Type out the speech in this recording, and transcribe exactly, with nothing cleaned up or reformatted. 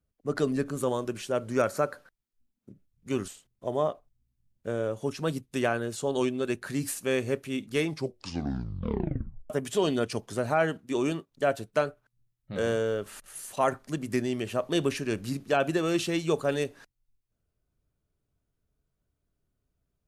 Bakalım yakın zamanda bir şeyler duyarsak görürüz. Ama e, hoşuma gitti yani son oyunları Krix ve Happy Game çok güzel oyun. Zaten bütün oyunlar çok güzel. Her bir oyun gerçekten e, farklı bir deneyim yaşatmayı başarıyor. Bir, ya bir de böyle şey yok hani